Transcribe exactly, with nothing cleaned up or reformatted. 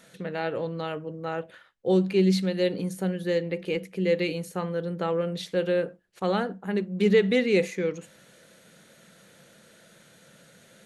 gelişmeler, onlar bunlar, o gelişmelerin insan üzerindeki etkileri, insanların davranışları falan hani birebir yaşıyoruz.